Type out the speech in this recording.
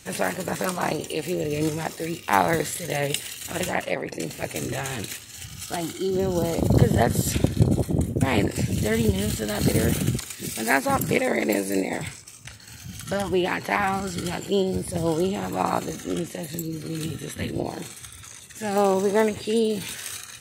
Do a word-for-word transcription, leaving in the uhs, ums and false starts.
I'm sorry, because I felt like if he would have gave me my three hours today, I would have got everything fucking done. Like, even with, because that's, right, thirty minutes of that bitter. And that's how bitter it is in there. But we got towels, we got things, so we have all the necessities we need to stay warm. So we're going to keep